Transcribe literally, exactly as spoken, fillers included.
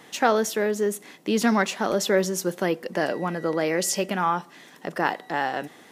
trellis roses. These are more trellis roses with like the one of the layers taken off. I've got uh,